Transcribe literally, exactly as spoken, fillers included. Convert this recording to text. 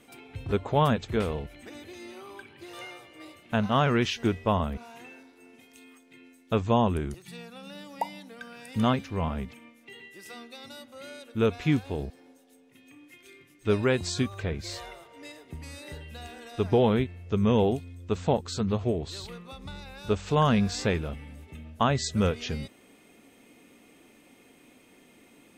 The Quiet Girl. An Irish Goodbye. Avalu. Night Ride. Le Pupil. The Red Suitcase. The Boy, the Mole, the Fox and the Horse. The Flying Sailor. Ice Merchant.